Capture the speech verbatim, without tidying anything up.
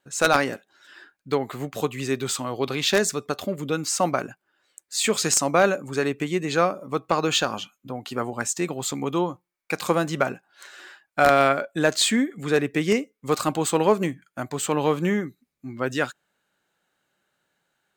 salariale. Donc, vous produisez deux cents euros de richesse, votre patron vous donne cent balles. Sur ces cent balles, vous allez payer déjà votre part de charge. Donc, il va vous rester, grosso modo, quatre-vingt-dix balles. Euh, là-dessus, vous allez payer votre impôt sur le revenu. Impôt sur le revenu, on va dire